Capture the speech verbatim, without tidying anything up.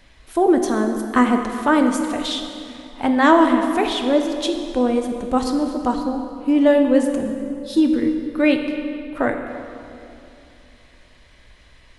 Former times I had the finest fish, and now I have fresh rosy-cheeked boys at the bottom of the bottle who learn wisdom, Hebrew, Greek, Croak.